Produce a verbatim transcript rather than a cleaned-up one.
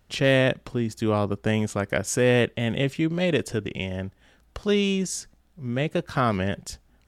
chat. Please do all the things like I said. And if you made it to the end, please make a comment